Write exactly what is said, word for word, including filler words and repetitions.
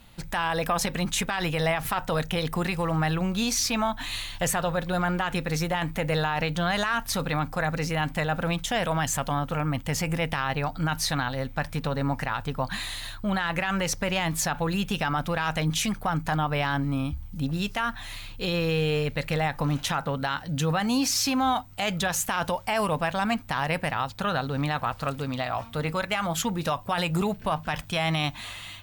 le cose principali che lei ha fatto, perché il curriculum è lunghissimo. È stato per due mandati presidente della Regione Lazio, prima ancora presidente della provincia di Roma, è stato naturalmente segretario nazionale del Partito Democratico. Una grande esperienza politica maturata in cinquantanove anni di vita, e perché lei ha cominciato da giovanissimo, è già stato europarlamentare peraltro dal duemilaquattro al duemilaotto. Ricordiamo subito a quale gruppo appartiene